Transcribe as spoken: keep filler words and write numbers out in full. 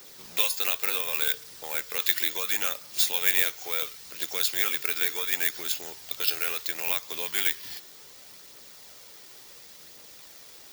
dosta napredovale ovaj, proteklih godina. Slovenija koja, protiv koje smo igrali pre dve godine i koju smo, da kažem, relativno lako dobili,